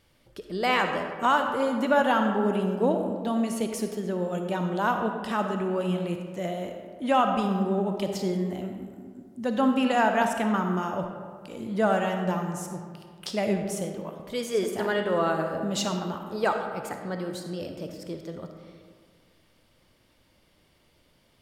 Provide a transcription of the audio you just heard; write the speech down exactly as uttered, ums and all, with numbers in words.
Läder. Ja, det var Rambo och Ringo. De är sex och tio år gamla och hade då enligt eh, ja, Bingo och Katrin, de ville överraska mamma och göra en dans och klä ut sig då. Precis, de hade då med Shaman. Ja, exakt. De hade gjort sin egen text och skrivit en låt.